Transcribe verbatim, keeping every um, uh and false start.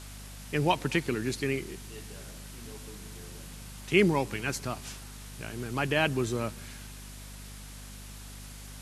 In what particular? Just any? Did, uh, team roping. Team roping, that's tough. Yeah, amen. My dad was a